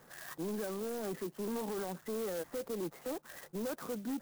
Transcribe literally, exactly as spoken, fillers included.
Nous avons effectivement relancé euh, cette élection. Notre but,